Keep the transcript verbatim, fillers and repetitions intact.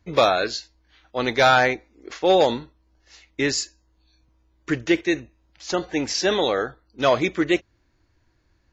buzz on a guy, Fulham, is predicted something similar. No, he predicted